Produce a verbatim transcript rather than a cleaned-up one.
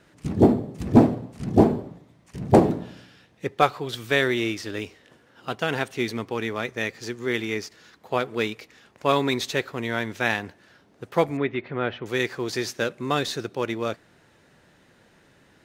It buckles very easily. I don't have to use my body weight there because it really is quite weak. By all means check on your own van. The problem with your commercial vehicles is that most of the bodywork